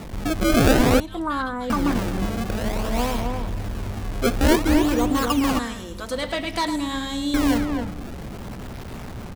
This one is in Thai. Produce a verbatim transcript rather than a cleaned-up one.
ไม่เป็นไรเอาใหม่รอบหน้าเอาใหม่เราจะได้ไปด้วยกันไง